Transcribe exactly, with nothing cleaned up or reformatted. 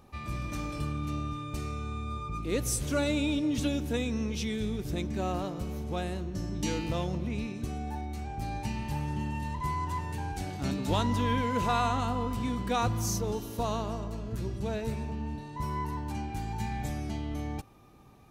It's strange the things you think of when you're lonely, and wonder how you got so far away.